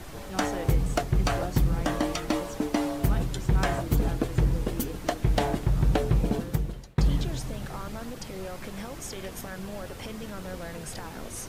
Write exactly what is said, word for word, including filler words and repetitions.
And also, it's it's less writing. It's much besides the job visibility if you look at it. Teachers think online material can help students learn more depending on their learning styles.